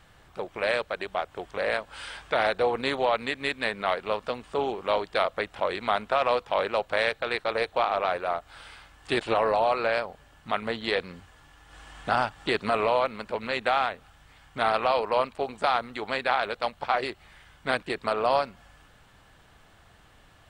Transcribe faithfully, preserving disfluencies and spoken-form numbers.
ถูกแล้วปฏิบัติถูกแล้วแต่โดนนิวรณ์นิดๆหน่อยๆเราต้องสู้เราจะไปถอยมันถ้าเราถอยเราแพ้ก็เรียกก็เรียกว่าอะไรล่ะจิตเราร้อนแล้วมันไม่เย็นนะจิตมันร้อนมันทนไม่ได้นะเล่าร้อนฟุ้งซ่านมันอยู่ไม่ได้แล้วต้องไปนะจิตมันร้อน